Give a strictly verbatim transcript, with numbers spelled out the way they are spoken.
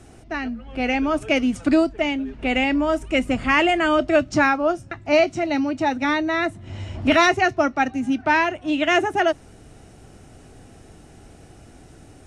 Queremos que disfruten, queremos que se jalen a otros chavos, échenle muchas ganas. Gracias por participar y gracias a los...